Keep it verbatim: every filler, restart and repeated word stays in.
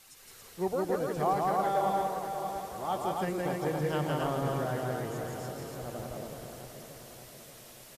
We're going to talk about lots of things that didn't happen on the Drag Race.